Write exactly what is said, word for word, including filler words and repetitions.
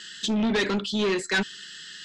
Lübeck und Kiel ist ganz